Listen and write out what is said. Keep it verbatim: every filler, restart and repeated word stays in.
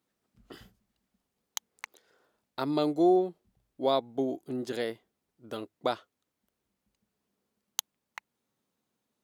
Amango wabo njre dan kpah.